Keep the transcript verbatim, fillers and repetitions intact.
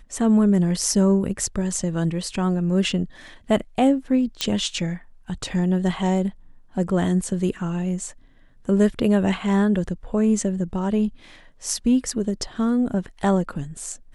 Some women are so expressive under strong emotion that every gesture, a turn of the head, a glance of the eyes, the lifting of a hand or the poise of the body, speaks with a tongue of eloquence